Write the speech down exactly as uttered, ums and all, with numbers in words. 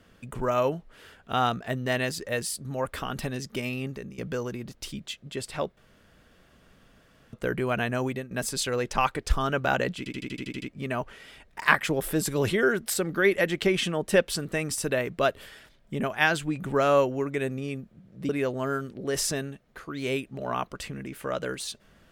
grow. Um, and then as, as more content is gained and the ability to teach, just help what they're doing. I know we didn't necessarily talk a ton about edu- you know, actual physical. Here are some great educational tips and things today, but you know, as we grow, we're going to need the ability to learn, listen, create more opportunity for others.